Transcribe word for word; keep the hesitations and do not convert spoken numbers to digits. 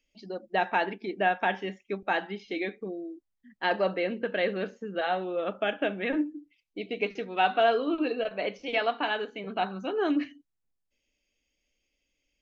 da, padre que, da parte desse que o padre chega com água benta pra exorcizar o apartamento e fica tipo, vá para a luz, Elizabeth, e ela parada assim, não tá funcionando.